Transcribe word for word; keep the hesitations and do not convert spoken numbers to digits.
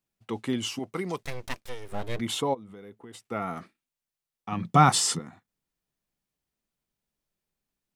che il suo primo tentativo di risolvere questa impasse